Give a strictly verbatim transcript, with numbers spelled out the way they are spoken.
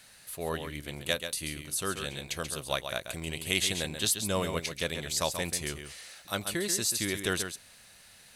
before you even get to the surgeon in terms of like that communication and just knowing what you're getting yourself into. I'm curious as to if there's